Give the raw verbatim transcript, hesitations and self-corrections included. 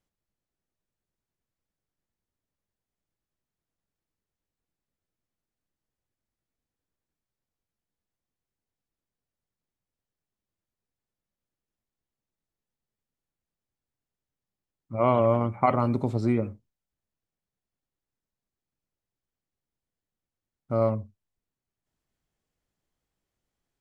اه اه الحر عندكم فظيع. اه